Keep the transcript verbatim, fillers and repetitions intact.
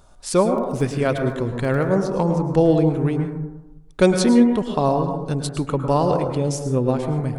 So the theatrical caravans on the bowling green continued to howl and took a ball against the laughing men.